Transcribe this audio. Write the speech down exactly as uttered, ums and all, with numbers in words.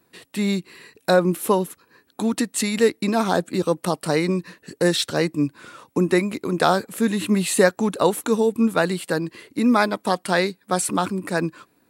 die ähm, für gute Ziele innerhalb ihrer Parteien äh, streiten. Und, denke, und da fühle ich mich sehr gut aufgehoben, weil ich dann in meiner Partei was machen kann.